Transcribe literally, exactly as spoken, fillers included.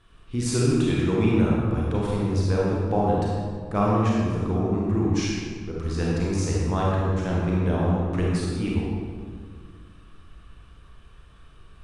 He saluted Rowena by doffing his velvet bonnet, garnished with a golden brooch, representing Saint Michael trampling down the Prince of Evil.